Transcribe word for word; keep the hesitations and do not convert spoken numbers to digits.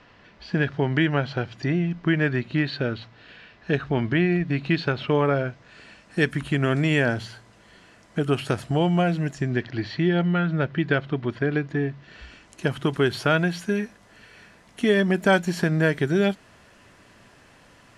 στην εκπομπή μας αυτή που είναι δική σας εκπομπή, δική σας ώρα επικοινωνίας με το σταθμό μας, με την εκκλησία μας, να πείτε αυτό που θέλετε και αυτό που αισθάνεστε, και μετά τις εννιά και τέσσερα